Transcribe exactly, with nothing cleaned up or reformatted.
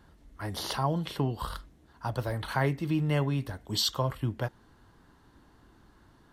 Mae'n llawn llwch, a byddai'n rhaid i fi newid a gwisgo rhywbeth.